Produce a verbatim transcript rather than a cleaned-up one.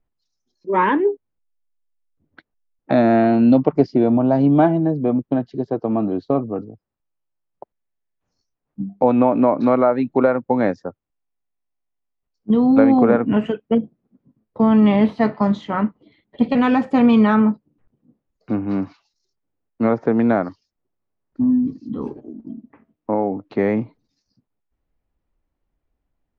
Run. Uh, no, porque si vemos las imágenes, vemos que una chica está tomando el sol, ¿verdad? ¿O no, no, no la vincularon con esa? No, la vincularon con... nosotros con esa, con Swam. Pero es que no las terminamos. Uh-huh. ¿No las terminaron? No. Ok.